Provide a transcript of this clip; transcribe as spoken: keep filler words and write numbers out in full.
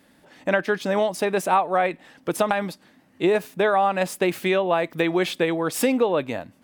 in our church, and they won't say this outright, but sometimes if they're honest, they feel like they wish they were single again.